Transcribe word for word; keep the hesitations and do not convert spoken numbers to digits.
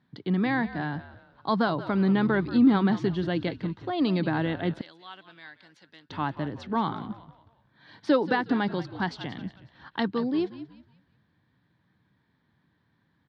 in America, although from the number of email messages I get complaining about it, I'd say a lot of Americans have been taught that it's wrong. So back to Michael's question. I believe